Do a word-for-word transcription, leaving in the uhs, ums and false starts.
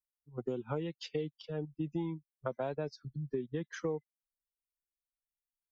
مدل‌های کیک هم دیدیم و بعد از حدود یک ربع